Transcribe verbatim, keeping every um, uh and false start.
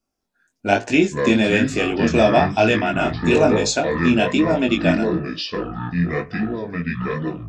La actriz tiene herencia yugoslava, alemana, irlandesa y nativa americana.